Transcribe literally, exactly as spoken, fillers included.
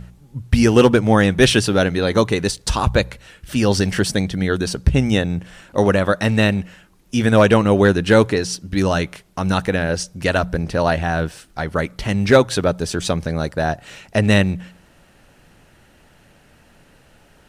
be a little bit more ambitious about it and be like, okay, this topic feels interesting to me, or this opinion or whatever. And then even though I don't know where the joke is, be like, I'm not going to get up until I have, I write ten jokes about this or something like that. And then